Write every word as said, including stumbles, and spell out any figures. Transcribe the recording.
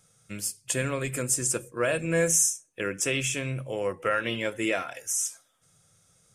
Symptoms generally consist of redness, irritation, or burning of the eyes.